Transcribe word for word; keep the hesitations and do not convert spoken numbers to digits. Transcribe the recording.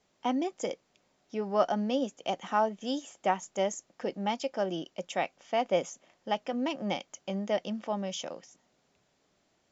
Admit it, you were amazed at how these dusters could magically attract feathers like a magnet in the infomercials.